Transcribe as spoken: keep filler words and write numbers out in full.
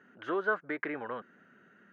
Joseph bakery म्हणून